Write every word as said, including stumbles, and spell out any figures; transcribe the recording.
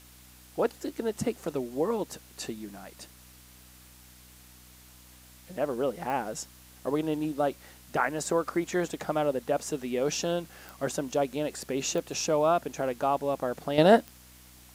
What's it going to take for the world to unite? It never really has. Are we going to need, like, dinosaur creatures to come out of the depths of the ocean or some gigantic spaceship to show up and try to gobble up our planet?